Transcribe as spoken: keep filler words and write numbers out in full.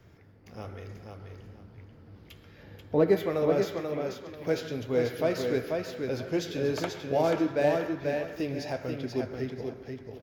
Amen. Amen. Well, I guess one of the well, most, one of the most questions we're questions faced, we're with, faced with as a Christian is, Christian why do bad, why do bad things happen, things to good happen people? To good people?